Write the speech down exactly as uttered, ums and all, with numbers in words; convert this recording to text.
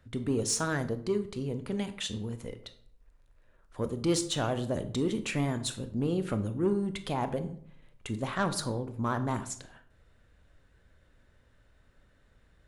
to be assigned a duty in connection with it. For the discharge of that duty transferred me from the rude cabin to the household of my master.